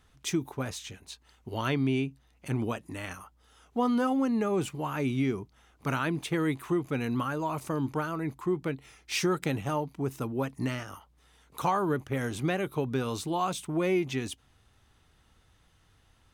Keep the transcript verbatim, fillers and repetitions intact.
Two questions. Why me and what now? Well, no one knows why you, but I'm Terry Crouppen, and my law firm Brown and Crouppen sure can help with the what now. Car repairs, medical bills, lost wages.